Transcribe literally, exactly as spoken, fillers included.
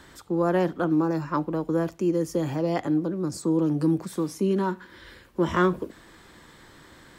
isku wareer dhan male waxaan ku dhahay qudaartayda sa habaan bal mansuuran gam ku soo siinaa waxaan